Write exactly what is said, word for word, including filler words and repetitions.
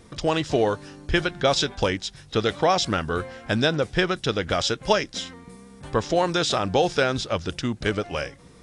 twenty-four pivot gusset plates to the cross member and then the pivot to the gusset plates. Perform this on both ends of the two pivot leg.